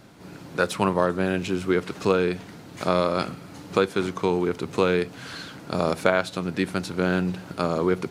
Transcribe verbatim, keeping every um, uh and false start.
That's one of our advantages. We have to play, uh, play physical. We have to play uh, fast on the defensive end. Uh, we have to